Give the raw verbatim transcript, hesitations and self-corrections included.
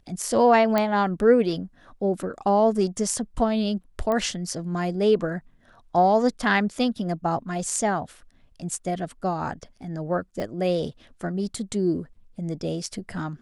And so I went on brooding over all the disappointing portions of my labor, all the time thinking about myself instead of God and the work that lay for me to do in the days to come.